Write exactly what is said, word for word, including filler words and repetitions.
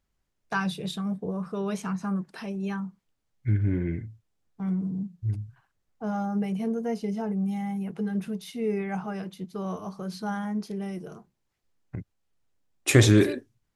大学生活和我想象的不太一样。嗯嗯。嗯呃，每天都在学校里面，也不能出去，然后要去做核酸之类的。确就实，